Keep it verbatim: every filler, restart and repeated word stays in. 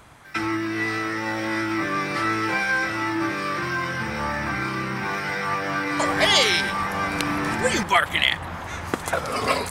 Hey! What are you barking at?